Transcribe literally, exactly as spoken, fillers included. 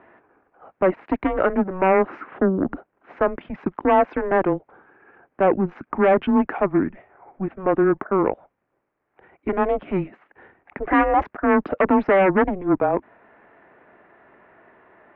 by sticking under the mollusk's fold some piece of glass or metal that was gradually covered with mother of pearl. In any case, comparing this pearl to others I already knew about,